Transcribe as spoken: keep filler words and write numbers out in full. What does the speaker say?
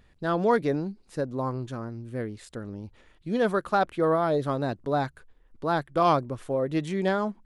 "Now, Morgan," said Long John very sternly, "you never clapped your eyes on that black, black dog before, did you now?"